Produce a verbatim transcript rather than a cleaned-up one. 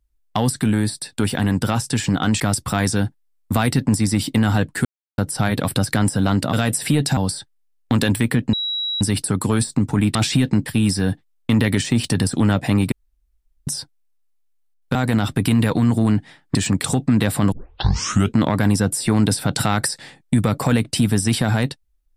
Ausgelöst durch einen drastischen Anstieg der Gaspreise, weiteten sie sich innerhalb kürzester Zeit auf das ganze Land bereits viertausend und entwickelten sich zur größten politischen Krise in der Geschichte des unabhängigen Landes. Tage nach Beginn der Unruhen zwischen Truppen der von geführten Organisation des Vertrags über kollektive Sicherheit